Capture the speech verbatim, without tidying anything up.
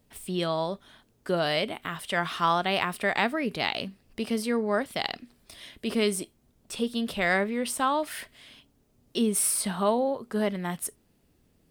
feel good after a holiday, after every day, because you're worth it. Because taking care of yourself is so good, and that's